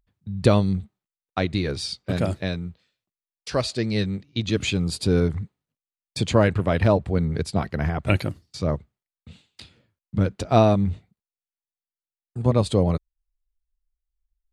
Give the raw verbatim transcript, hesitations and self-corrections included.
dumb ideas and, okay. and trusting in Egyptians to to try and provide help when it's not going to happen. Okay. So, but um, what else do I want to?